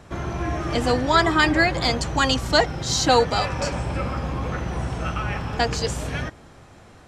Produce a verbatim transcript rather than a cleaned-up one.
is a one hundred twenty foot showboat. That's just